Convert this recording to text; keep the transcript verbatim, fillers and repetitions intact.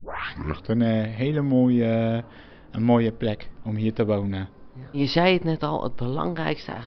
Echt een uh, hele mooie, een mooie plek om hier te wonen. Je zei het net al, het belangrijkste